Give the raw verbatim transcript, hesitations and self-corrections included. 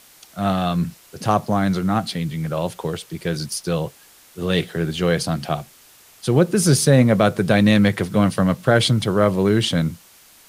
Um, the top lines are not changing at all, of course, because it's still the lake or the joyous on top. So what this is saying about the dynamic of going from oppression to revolution